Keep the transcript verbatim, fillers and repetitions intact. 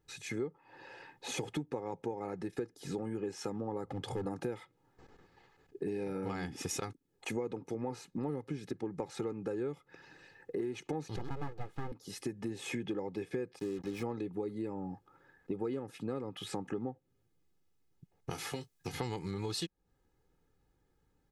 si tu veux. Surtout par rapport à la défaite qu'ils ont eue récemment là contre l'Inter. Et euh, ouais, c'est ça. Tu vois, donc pour moi, moi en plus j'étais pour le Barcelone d'ailleurs. Et je pense qu'il y a pas mal de fans qui étaient déçus de leur défaite et les gens les voyaient en, les voyaient en finale, hein, tout simplement. À fond, enfin, moi aussi.